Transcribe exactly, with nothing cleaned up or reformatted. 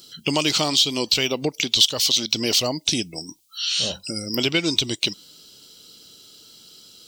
De hade chansen att trada bort lite och skaffa sig lite mer framtid. De. Ja. Men det blev inte mycket.